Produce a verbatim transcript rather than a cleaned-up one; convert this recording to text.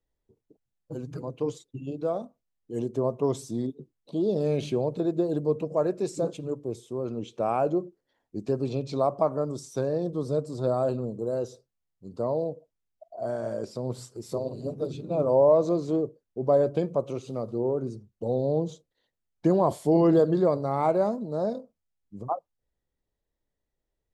Ele tem uma torcida, ele tem uma torcida que enche. Ontem ele, deu- ele botou quarenta e sete mil pessoas no estádio e teve gente lá pagando cem, duzentos reais no ingresso. Então, é, são, são rendas generosas. O, o Bahia tem patrocinadores bons, tem uma folha milionária, né?